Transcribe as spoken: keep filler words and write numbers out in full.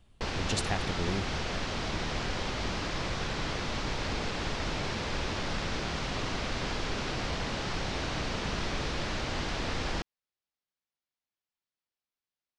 We just have to believe.